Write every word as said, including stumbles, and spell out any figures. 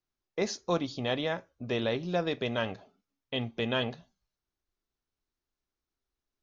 Es originaria de la isla de Penang en Penang.